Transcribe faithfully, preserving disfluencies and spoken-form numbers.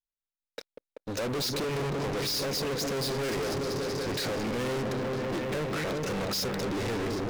Double scale over sensor extension area, which have made the aircraft unacceptably heavy.